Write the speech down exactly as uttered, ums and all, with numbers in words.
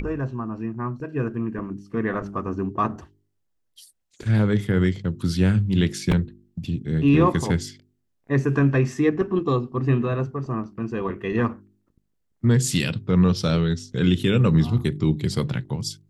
y las manos de un hámster, yo definitivamente escogería las patas de un pato. Ah, deja, deja, pues ya mi lección. Di- eh, Y creo que es ojo, ese. el setenta y siete punto dos por ciento de las personas pensó igual que yo. No es cierto, no sabes. Eligieron lo mismo que tú, que es otra cosa.